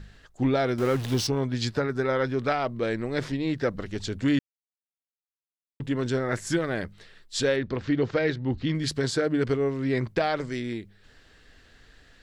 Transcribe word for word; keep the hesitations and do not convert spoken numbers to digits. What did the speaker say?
cullare dell'alto suono digitale della Radio D A B, e non è finita, perché c'è Twitch, ultima generazione, c'è il profilo Facebook indispensabile per orientarvi